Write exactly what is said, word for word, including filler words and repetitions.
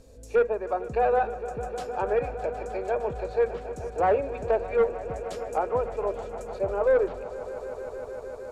Jefe de bancada, amerita que tengamos que hacer la invitación a nuestros senadores